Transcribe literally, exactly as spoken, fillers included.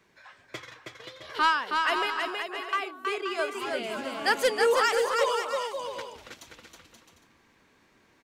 Hi, Hi, I made, I made, I made my videos today. That's a new